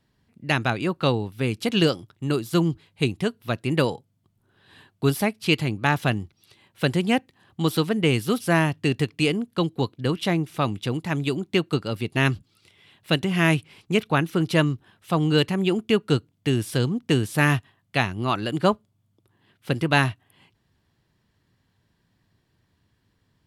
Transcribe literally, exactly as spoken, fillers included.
đảm bảo yêu cầu về chất lượng, nội dung, hình thức và tiến độ. Cuốn sách chia thành ba phần. Phần thứ nhất, một số vấn đề rút ra từ thực tiễn công cuộc đấu tranh phòng chống tham nhũng tiêu cực ở Việt Nam. Phần thứ hai, nhất quán phương châm phòng ngừa tham nhũng tiêu cực từ sớm từ xa, cả ngọn lẫn gốc. Phần thứ ba,